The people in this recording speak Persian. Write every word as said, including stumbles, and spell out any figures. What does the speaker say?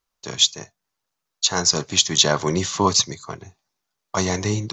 داشته. چند سال پیش تو جوونی فوت میکنه. آینده این